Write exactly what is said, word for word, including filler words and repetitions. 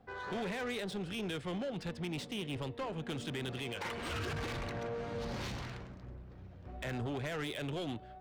Hoe Harry en zijn vrienden vermomd het ministerie van toverkunsten binnendringen. En hoe Harry en Ron